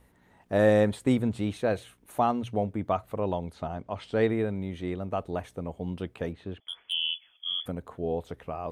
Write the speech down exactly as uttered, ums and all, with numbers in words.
Um, Stephen G says, fans won't be back for a long time. Australia and New Zealand had less than one hundred cases in a quarter crowd.